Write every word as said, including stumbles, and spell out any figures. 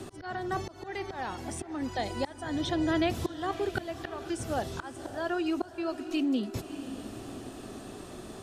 कामगारांना पकोडे तळा असं म्हणताय. याच अनुषंगाने कोल्हापूर कलेक्टर ऑफिसवर आज हजारो युवक युवतींनी